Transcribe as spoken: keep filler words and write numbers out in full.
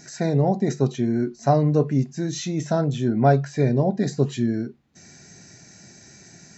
性能テスト中。サウンド ピーツーシーさんじゅう マイク性能テスト中。